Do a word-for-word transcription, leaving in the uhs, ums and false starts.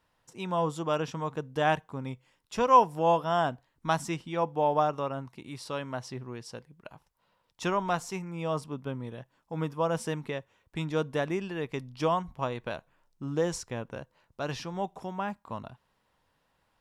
این موضوع برای شما که درک کنی چرا واقعا مسیحی ها باور دارند که عیسی مسیح روی صلیب رفت، چرا مسیح نیاز بود بمیره. امیدوار هستم که پنجاه دلیلی که جان پایپر لیست کرده برای شما کمک کنه.